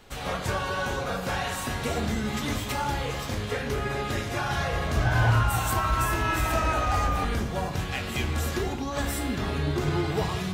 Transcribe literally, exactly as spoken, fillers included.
Gemütlichkeit, Gemütlichkeit.